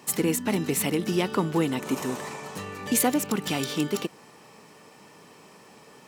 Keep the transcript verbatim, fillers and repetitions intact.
Estrés para empezar el día con buena actitud. ¿Y sabes por qué hay gente que